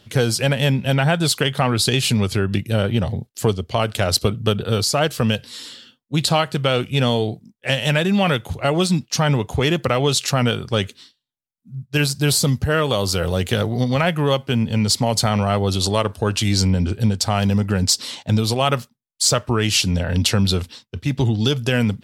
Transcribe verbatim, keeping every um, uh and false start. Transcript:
because, and, and, and I had this great conversation with her, uh, you know, for the podcast, but, but aside from it, we talked about, you know, and, and I didn't want to, I wasn't trying to equate it, but I was trying to like, there's, there's some parallels there. Like uh, when I grew up in, in the small town where I was, there's a lot of Portuguese and, and, and Italian immigrants, and there was a lot of separation there in terms of the people who lived there and the,